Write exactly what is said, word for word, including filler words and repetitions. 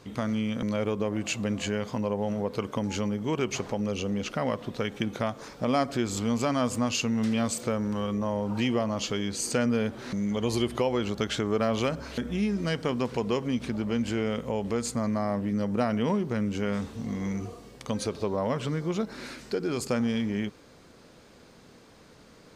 Pani Rodowicz będzie honorową obywatelką Zielonej Góry. Przypomnę, że mieszkała tutaj kilka lat, jest związana z naszym miastem, no, diwa naszej sceny rozrywkowej, że tak się wyrażę. I najprawdopodobniej, kiedy będzie obecna na winobraniu i będzie koncertowała w Zielonej Górze, wtedy zostanie jej